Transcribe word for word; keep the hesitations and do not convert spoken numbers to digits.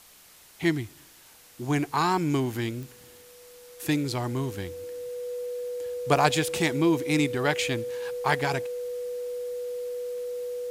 Hear me. When I'm moving, things are moving. But I just can't move any direction. I gotta